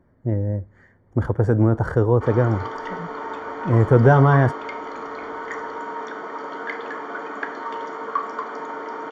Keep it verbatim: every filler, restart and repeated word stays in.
מחפשת דמויות אחרות לגמרי. תודה, מאיה.